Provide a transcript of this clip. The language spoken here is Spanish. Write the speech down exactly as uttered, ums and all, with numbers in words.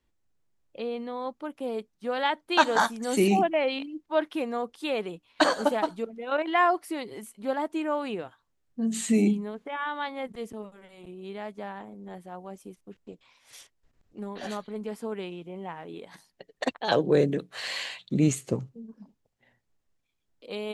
Eh, no, porque yo la tiro, si no Sí. sobrevive es porque no quiere. O sea, yo le doy la opción, es- yo la tiro viva. Si Sí. no se da mañas de sobrevivir allá en las aguas, sí es porque no, no aprendió a sobrevivir en la vida. Ah, bueno, listo.